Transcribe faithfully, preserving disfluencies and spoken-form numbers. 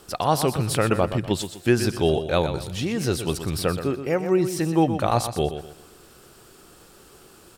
It's also concerned about people's physical elements. Jesus was concerned through every single gospel